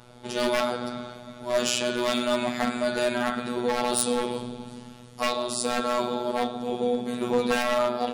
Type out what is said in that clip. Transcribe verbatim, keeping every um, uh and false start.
وبعد، وأشهد أن محمدا عبده ورسوله أرسله ربه بالهدى